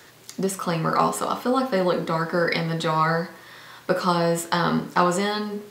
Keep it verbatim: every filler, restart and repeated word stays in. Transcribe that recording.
Disclaimer also, I feel like they look darker in the jar because um, I was in